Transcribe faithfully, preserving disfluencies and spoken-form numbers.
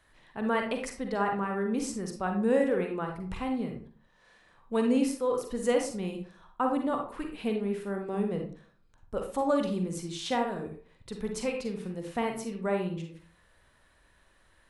and might expedite my remissness by murdering my companion. When these thoughts possessed me, I would not quit Henry for a moment, but followed him as his shadow to protect him from the fancied rage